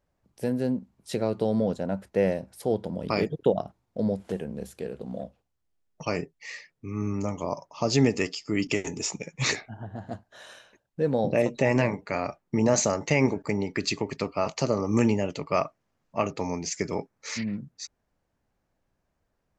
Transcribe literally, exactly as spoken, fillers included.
全然違うと思うじゃなくて、そうとも言はい。えるとは思ってるんですけれども。はい。うーん、なんか、初めて聞く意見ですね。でも、その、大体なんか、皆さん天国に行く地獄とか、ただの無になるとか、あると思うんですけど、うん、